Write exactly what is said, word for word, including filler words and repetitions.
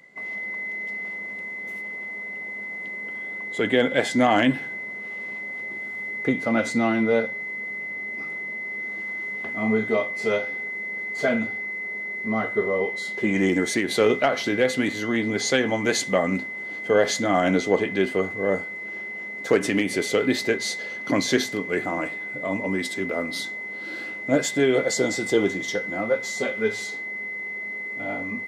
So again, S nine, peaked on S nine there, and we've got uh, ten microvolts P D in the receiver. So actually the S meter is reading the same on this band for S nine as what it did for, for uh, twenty meters. So at least it's consistently high on, on these two bands. Let's do a sensitivity check now. Let's set this um,